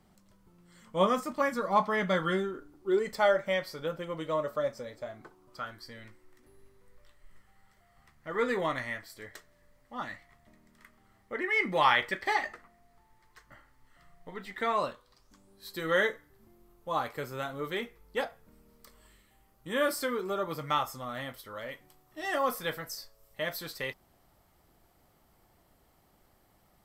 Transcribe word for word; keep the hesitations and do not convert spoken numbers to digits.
Well, unless the planes are operated by really, really tired hamsters, I don't think we'll be going to France anytime time soon. I really want a hamster. Why? What do you mean, why? To pet. What would you call it? Stuart? Why? Because of that movie? Yep. You know Stuart Little was a mouse and not a hamster, right? Yeah, what's the difference? Hamsters taste.